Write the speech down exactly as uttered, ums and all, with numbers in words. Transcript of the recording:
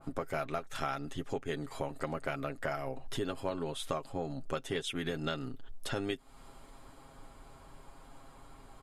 ประกาศหลักฐานที่พบเห็นของกรรมการดังกล่าวที่นครหลวงสตอกโฮล์มประเทศสวีเดนนั้นท่านมิ